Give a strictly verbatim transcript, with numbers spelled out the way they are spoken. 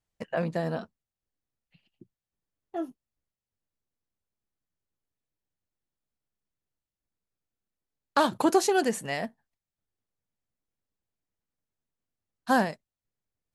みたいな。うん。あ、今年のですね。はい。